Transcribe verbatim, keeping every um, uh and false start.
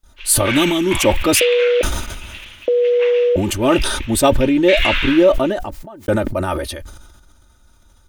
સરનામાનું ચોક્કસ ગૂંચવણ મુસાફરીને અપ્રિય અને અપમાનજનક બનાવે છે.